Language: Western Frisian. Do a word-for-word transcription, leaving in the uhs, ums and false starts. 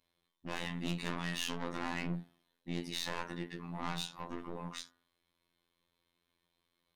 Nei in wike mei in soad rein wie it dy saterdeitemoarns al droogst.